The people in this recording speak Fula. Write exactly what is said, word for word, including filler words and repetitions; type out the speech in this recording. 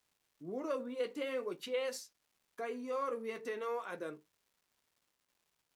wuro wi'etengo Thiès, Kayor wi'eteno Adane.